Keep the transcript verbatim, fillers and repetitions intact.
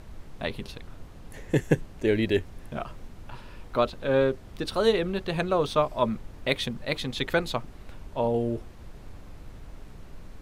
Jeg er ikke helt sikker. Det er jo lige det. Ja. Godt. Øh, det tredje emne, det handler jo så om action, action-sekvenser, og